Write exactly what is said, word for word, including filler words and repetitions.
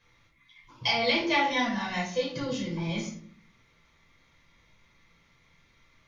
Elle intervient dans la cétogenèse.